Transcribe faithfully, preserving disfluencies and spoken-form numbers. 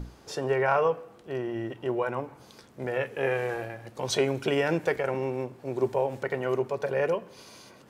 Recién llegado y, y bueno, me eh, conseguí un cliente que era un, un, grupo, un pequeño grupo hotelero